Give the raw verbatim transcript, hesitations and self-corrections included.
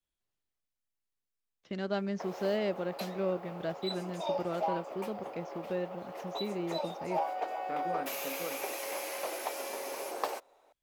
Si no, también sucede, por ejemplo, que en Brasil venden súper barato la fruta porque es súper accesible y de conseguir. Tal cual, tal cual.